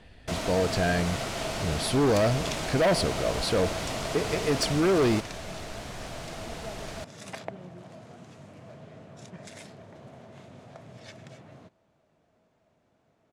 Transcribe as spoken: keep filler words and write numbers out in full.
Boateng, you know, Sula could also go. So it, it's really.